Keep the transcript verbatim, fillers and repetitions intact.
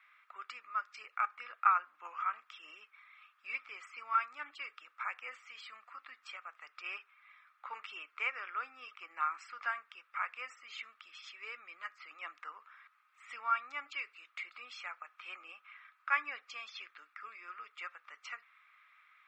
Kuti Makji Abdul al-Burhan ki Yude Siwa Nyamju ki Page Sishun Kutu Chebatate Konki Debe Lonyi ki Nang Sudan ki Page Sishun ki Shiwe Minatsu Nyamdo Siwa Nyamju ki Tudun Shakwa Teni Kanyo Jenshik Tu Gyur Yulu Jobata Chab